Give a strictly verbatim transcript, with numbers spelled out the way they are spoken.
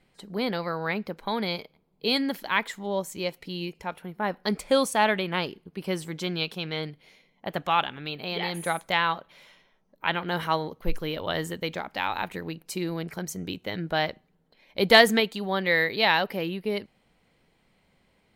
win over a ranked opponent in the actual C F P top twenty-five until Saturday night because Virginia came in at the bottom. I mean, A and M yes. dropped out. I don't know how quickly it was that they dropped out after week two when Clemson beat them, but it does make you wonder, yeah, okay, you get